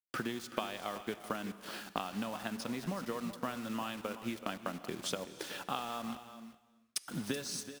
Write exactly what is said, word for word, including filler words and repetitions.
produced by our good friend uh, Noah Henson. He's more Jordan's friend than mine, but he's my friend too. So um, this